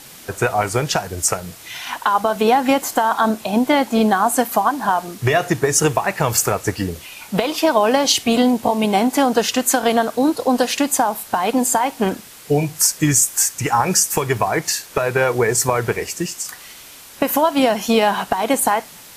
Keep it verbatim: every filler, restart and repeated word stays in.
Hätte also entscheidend sein. Aber wer wird da am Ende die Nase vorn haben? Wer hat die bessere Wahlkampfstrategie? Welche Rolle spielen prominente Unterstützerinnen und Unterstützer auf beiden Seiten? Und ist die Angst vor Gewalt bei der U S-Wahl berechtigt? Bevor wir hier beide Seiten